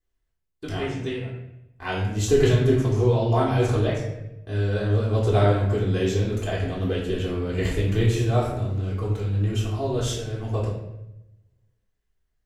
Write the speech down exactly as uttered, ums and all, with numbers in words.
te Ja. presenteren. Ja, die stukken zijn natuurlijk van tevoren al lang uitgelekt. Uh, en wat we daarin kunnen lezen, dat krijg je dan een beetje zo richting Prinsjesdag. Dan uh, komt er in het nieuws van alles uh, nog wat